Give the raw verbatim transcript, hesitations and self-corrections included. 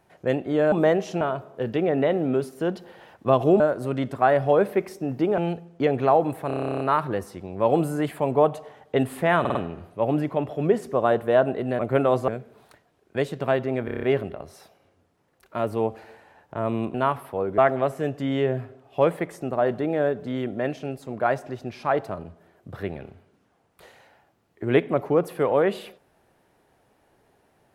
Wenn ihr Menschen äh, Dinge nennen müsstet, warum äh, so die drei häufigsten Dinge ihren Glauben vernachlässigen, warum sie sich von Gott entfernen, warum sie kompromissbereit werden, in der, man könnte auch sagen, welche drei Dinge wären das? Also ähm, Nachfolge. Sagen, was sind die häufigsten drei Dinge, die Menschen zum geistlichen Scheitern bringen? Überlegt mal kurz für euch.